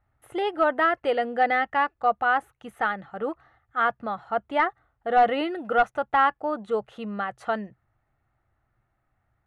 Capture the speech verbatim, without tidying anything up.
यसले गर्दा तेलङ्गानाका कपास किसानहरू आत्महत्या र ऋणग्रस्तताको जोखिममा छन्।